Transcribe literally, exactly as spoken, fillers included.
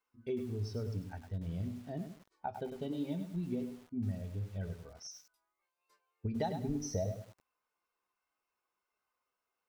eight will thirteen at ten A M and after ten A M we get mega error for us. With that being said,